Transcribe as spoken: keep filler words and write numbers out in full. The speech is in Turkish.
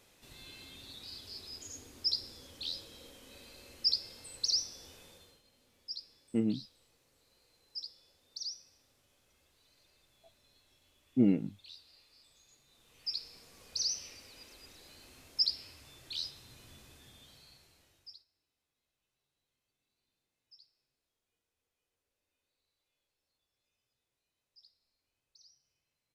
Hı hı. Hımm.